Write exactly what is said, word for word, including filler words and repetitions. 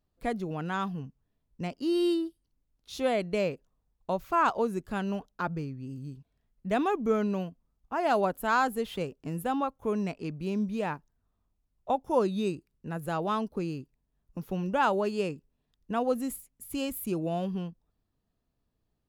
kɛgye wɔn ahom na ii kyerɛ dɛ ɔfa a ozika no abɛwieyi. Dɛm bere no ɔyɛ wɔtaa dze hwɛ nzɛmba koro na ebien bi a ɔkɔɔ yie na dza wankɔ yie, mfomdo a wɔyɛ na wɔdze siesie wɔn ho